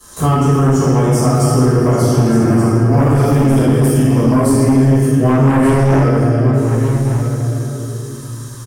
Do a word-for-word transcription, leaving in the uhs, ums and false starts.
Controversial White Sox Twitter question. One of the things that hits people the most, one way